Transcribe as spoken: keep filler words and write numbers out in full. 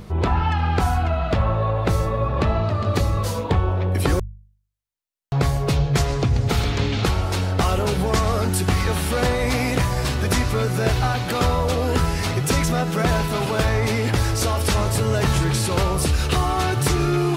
breath away. Soft hearts, electric souls, hard to